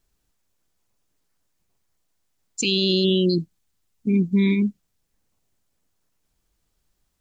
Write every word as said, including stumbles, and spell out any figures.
Sim. Uhum.